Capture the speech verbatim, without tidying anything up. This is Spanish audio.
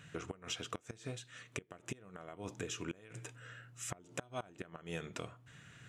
Los buenos escoceses, que partieron a la voz de su laird, faltaba al llamamiento.